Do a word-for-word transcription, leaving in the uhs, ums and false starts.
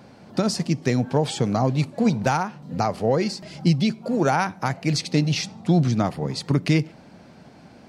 importância que tem um profissional de cuidar da voz e de curar aqueles que têm distúrbios na voz, porque